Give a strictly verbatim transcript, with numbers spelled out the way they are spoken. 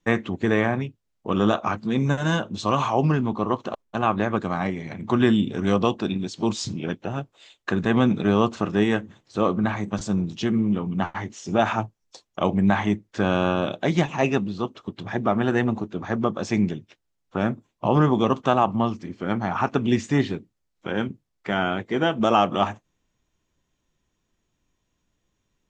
وكده يعني، ولا لا؟ عكم ان انا بصراحه عمري ما جربت العب لعبه جماعيه. يعني كل الرياضات السبورتس اللي لعبتها كانت دايما رياضات فرديه، سواء من ناحيه مثلا الجيم، لو من ناحيه السباحه، او من ناحيه آه، اي حاجه بالظبط كنت بحب اعملها. دايما كنت بحب ابقى سنجل، فاهم؟ عمري ما جربت العب مالتي، فاهم؟ يعني حتى بلاي ستيشن، فاهم؟ ك- كده بلعب لوحدي.